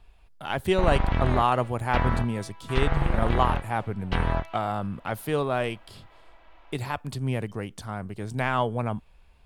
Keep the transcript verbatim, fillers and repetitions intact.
I feel like a lot of what happened to me as a kid, and a lot happened to me. Um, I feel like it happened to me at a great time because now when I'm